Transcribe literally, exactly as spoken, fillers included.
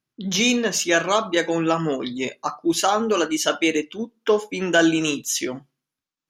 Gin si arrabbia con la moglie, accusandola di sapere tutto fin dall'inizio.